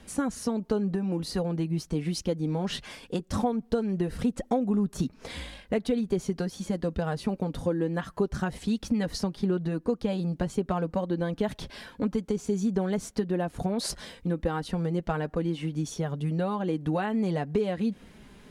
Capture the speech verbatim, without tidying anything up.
cinq cents tonnes de moules seront dégustées jusqu'à dimanche et trente tonnes de frites englouties. L'actualité, c'est aussi cette opération contre le narcotrafic. neuf cents kilos de cocaïne passés par le port de Dunkerque ont été saisis dans l'est de la France. Une opération menée par la police judiciaire du Nord, les douanes et la B R I.